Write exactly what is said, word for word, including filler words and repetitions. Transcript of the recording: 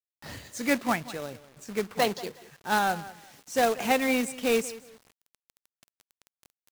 It's a good point, Julie. It's a good point. Thank you. Um, so Henry's case